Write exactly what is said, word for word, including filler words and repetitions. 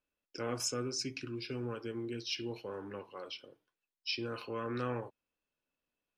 طرف صد و سی کیلوشه اومده میگه چی بخورم لاغر شم، چی نخورم نه.